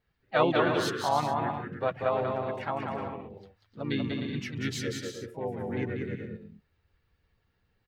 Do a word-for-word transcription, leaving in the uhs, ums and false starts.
Elders honored but held accountable. Let me introduce this before we read it.